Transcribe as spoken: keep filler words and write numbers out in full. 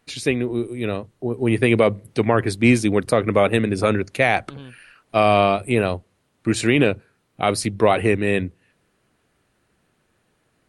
interesting, you know, when you think about DeMarcus Beasley, we're talking about him in his hundredth cap. Mm-hmm. Uh, you know, Bruce Arena obviously brought him in